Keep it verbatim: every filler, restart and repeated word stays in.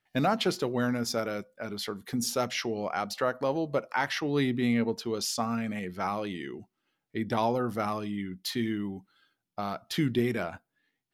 And not just awareness at a, at a sort of conceptual abstract level, but actually being able to assign a value, a dollar value to, uh, to data